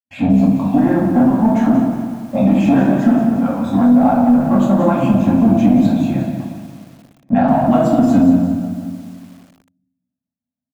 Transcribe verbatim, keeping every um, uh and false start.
She's a clear biblical truth, and to share the truth with those who are not in a personal relationship with Jesus yet. Now, let's listen